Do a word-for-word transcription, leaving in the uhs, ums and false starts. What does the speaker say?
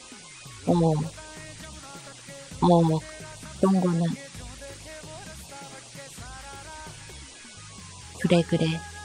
어머, 어머, 어머. 그런 거는 그래, 그래.